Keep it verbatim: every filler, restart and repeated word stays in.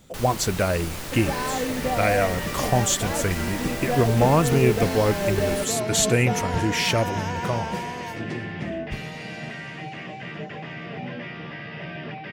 once a day gigs. They are a constant feeding. It, it reminds me of the bloke in the, the steam train who's shoveling the coal.